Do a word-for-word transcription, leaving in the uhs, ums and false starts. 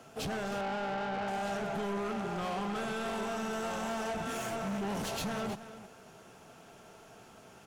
کرد و نامرد محکم